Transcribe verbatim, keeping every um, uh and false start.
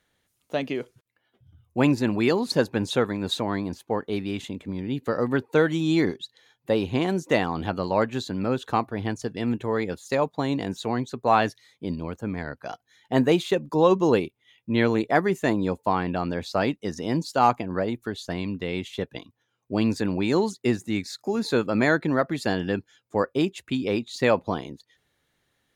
Thank you. Wings and Wheels has been serving the soaring and sport aviation community for over thirty years. They hands down have the largest and most comprehensive inventory of sailplane and soaring supplies in North America. And they ship globally. Nearly everything you'll find on their site is in stock and ready for same-day shipping. Wings and Wheels is the exclusive American representative for H P H sailplanes.